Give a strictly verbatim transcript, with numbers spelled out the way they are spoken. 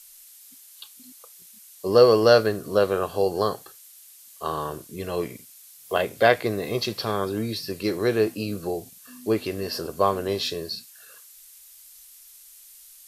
a level eleven level a whole lump. Um, you know, like back in the ancient times, we used to get rid of evil, wickedness, and abominations